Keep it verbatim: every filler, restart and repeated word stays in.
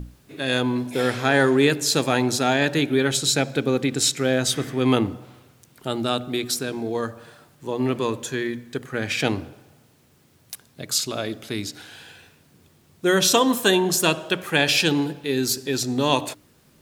Um, there are higher rates of anxiety, greater susceptibility to stress with women, and that makes them more vulnerable to depression. Next slide, please. There are some things that depression is, is not.